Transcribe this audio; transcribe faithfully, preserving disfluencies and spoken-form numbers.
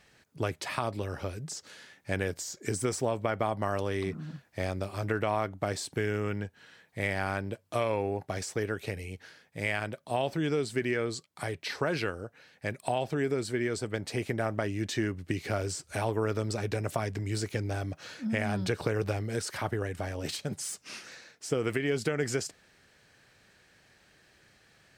like toddlerhoods. And it's Is This Love by Bob Marley, mm-hmm. and The Underdog by Spoon, and Oh by Sleater-Kinney. And all three of those videos I treasure, and all three of those videos have been taken down by YouTube because algorithms identified the music in them mm. and declared them as copyright violations. So the videos don't exist.